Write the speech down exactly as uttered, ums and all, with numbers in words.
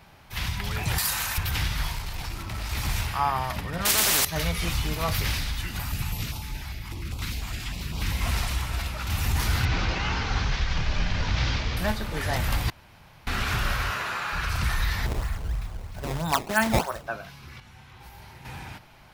ああ、俺の中で壊滅しているわけ。それはちょっと痛いな。あ、でももう負けないね、これ、多分。